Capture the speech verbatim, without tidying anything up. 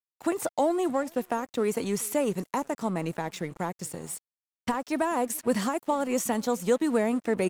Quince only works with factories that use safe and ethical manufacturing practices. Pack your bags with high-quality essentials you'll be wearing for vacation.